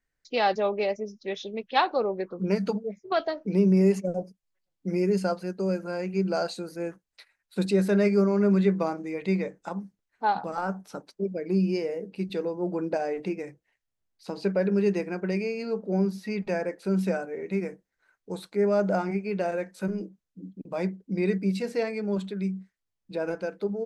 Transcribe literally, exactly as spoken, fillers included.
कि आ जाओगे ऐसी सिचुएशन में, क्या करोगे तुम? नहीं तो वो, बता। नहीं मेरे हिसाब मेरे हिसाब से तो ऐसा है कि लास्ट से सिचुएशन है कि उन्होंने मुझे बांध दिया, ठीक है। अब हाँ। बात सबसे पहले ये है कि चलो वो गुंडा है, ठीक है। सबसे पहले मुझे देखना पड़ेगा कि वो कौन सी डायरेक्शन से आ रहे हैं, ठीक है। उसके बाद आगे की डायरेक्शन, भाई मेरे पीछे से आएंगे मोस्टली ज्यादातर, तो वो